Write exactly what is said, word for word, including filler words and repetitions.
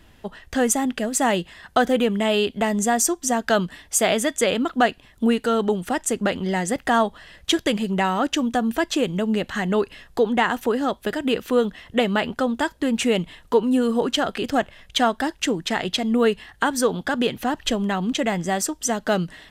Thời gian kéo dài, ở thời điểm này đàn gia súc gia cầm sẽ rất dễ mắc bệnh, nguy cơ bùng phát dịch bệnh là rất cao. Trước tình hình đó, Trung tâm Phát triển Nông nghiệp Hà Nội cũng đã phối hợp với các địa phương đẩy mạnh công tác tuyên truyền cũng như hỗ trợ kỹ thuật cho các chủ trại chăn nuôi áp dụng các biện pháp chống nóng cho đàn gia súc gia cầm